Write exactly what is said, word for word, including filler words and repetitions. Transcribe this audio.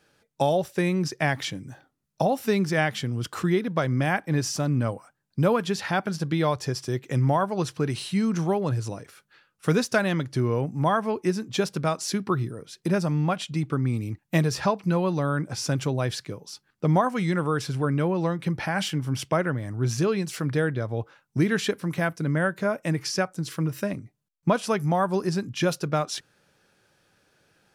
All Things Action. All Things Action was created by Matt and his son Noah. Noah just happens to be autistic, and Marvel has played a huge role in his life. For this dynamic duo, Marvel isn't just about superheroes. It has a much deeper meaning and has helped Noah learn essential life skills. The Marvel Universe is where Noah learned compassion from Spider-Man, resilience from Daredevil, leadership from Captain America, and acceptance from The Thing. Much like Marvel isn't just about